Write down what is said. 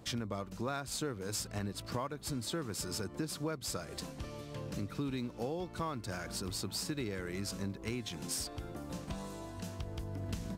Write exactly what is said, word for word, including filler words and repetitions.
About Glass Service and its products and services at this website, including all contacts of subsidiaries and agents.